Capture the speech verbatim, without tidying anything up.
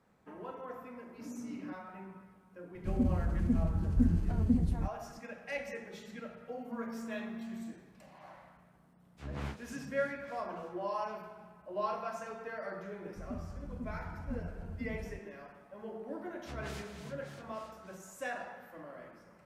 One more thing that we see happening that we don't want our good powers up there. Oh, Alex is going to exit, but she's going to overextend too soon. Okay? This is very common. A lot of a lot of us out there are doing this. Alex is going to go back to the, the exit now, and what we're going to try to do is we're going to come up to the setup from our exit.